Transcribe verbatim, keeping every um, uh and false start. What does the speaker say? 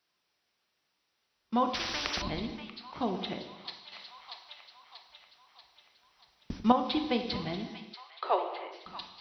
Multivitamin quoted. Multivitamin quoted.